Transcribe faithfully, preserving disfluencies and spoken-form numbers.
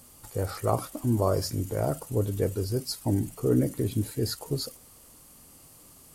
Der Schlacht am Weißen Berg wurde der Besitz vom königlichen Fiskus